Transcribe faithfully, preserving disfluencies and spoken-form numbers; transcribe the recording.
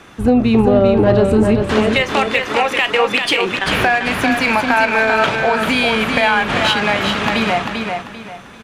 Zâmbim în această zi. Sunteți foarte frumos ca de obicei. Să ne simțim măcar o zi pe an și noi bine, bine, bine.